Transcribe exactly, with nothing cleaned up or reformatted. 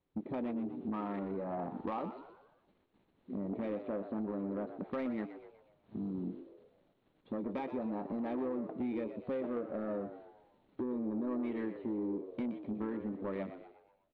I'm cutting my uh, rods and try to start assembling the rest of the frame here. Mm. So I'll get back to you on that, and I will do you guys the favor of doing the millimeter to inch conversion for you.